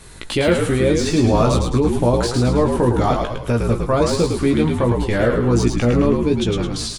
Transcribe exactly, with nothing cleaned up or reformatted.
Carefree as he was, Blue Fox never forgot that the price of freedom from care was eternal vigilance.